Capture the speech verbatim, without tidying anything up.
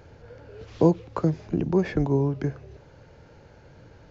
окко любовь и голуби